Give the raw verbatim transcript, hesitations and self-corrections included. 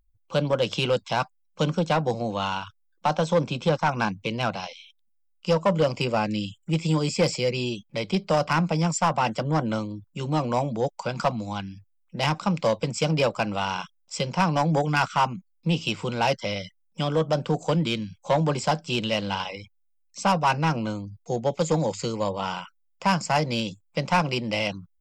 เพิ่นบ่ได้ขี่รถจักรเพิ่นคือจักบ่ฮู้ว่าประชาชนที่เที่ยวทางนั้นเป็นแนวใดเกี่ยวกับเรื่องที่ว่านี้วิทยุเอเชียเสรีได้ติดต่อถามไปยังชาวบ้านจำนวนหนึ่งอยู่เมืองหนองบกแขวงขมวนได้รับคำตอบเป็นเสียงเดียวกันว่าเส้นทางหนองบกนาคำมีขี้ฝุ่นหลายแท้ย้อนรถบรรทุกขนดินของบริษัทจีนแล่นหลายชาวบ้านนางหนึ่งผู้บ่ประสงค์ออกชื่อว่าว่าทางสายนี้เป็นทางดินแดง